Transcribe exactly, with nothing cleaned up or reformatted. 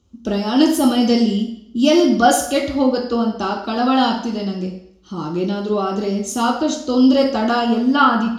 ಪ್ರಯಾಣದ ಸಮಯದಲ್ಲಿ L bus ಕೆಟ್ಟ್ ಹೋಗತ್ತೋ ಅಂತ ಕಳವಳ ಆಗ್ತಿದೆ ನಂಗೆ. ಹಾಗೇನಾದ್ರೂ ಆದ್ರೆ ಸಾಕಷ್ಟ್ ತೊಂದ್ರೆ, ತಡ ಎಲ್ಲ ಆದೀತು.